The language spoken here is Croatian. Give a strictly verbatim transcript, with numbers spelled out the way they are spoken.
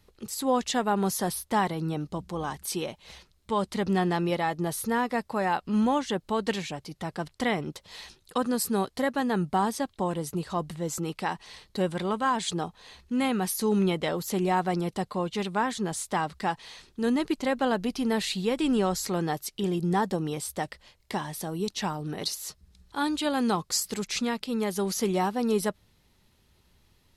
Suočavamo sa starenjem populacije. Potrebna nam je radna snaga koja može podržati takav trend, odnosno treba nam baza poreznih obveznika. To je vrlo važno. Nema sumnje da je useljavanje također važna stavka, no ne bi trebala biti naš jedini oslonac ili nadomjestak, kazao je Chalmers. Angela Knox, stručnjakinja za useljavanje i za